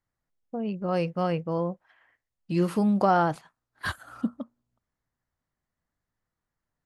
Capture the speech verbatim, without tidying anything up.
어, 이거, 이거, 이거. 유흥과,